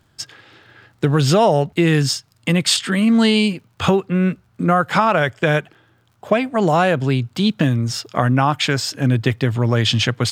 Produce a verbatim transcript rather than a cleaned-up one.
The result is an extremely potent narcotic that quite reliably deepens our noxious and addictive relationship with